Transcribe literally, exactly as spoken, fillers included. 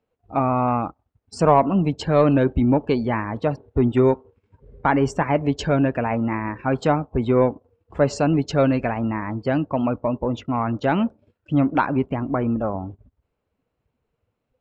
สอบนั่งวิเชอร์ในปีมกเกียร์choประโยคปฏิเสธวิเชอร์ในกลายนาให้ cho ประโยค question วิเชอร์ในกลายนาจังก็ไม่ปนปนงอนจังขยมด่าวิเตียงใบมดอง